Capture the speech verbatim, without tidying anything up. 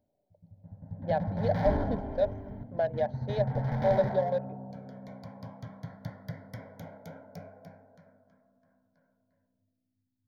Hja wie al fyftich, mar hja seach der folle jonger út.